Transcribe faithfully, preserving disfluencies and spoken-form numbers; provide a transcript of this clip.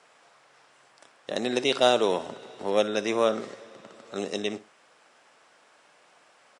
يعني الذي قالوه هو الذي هو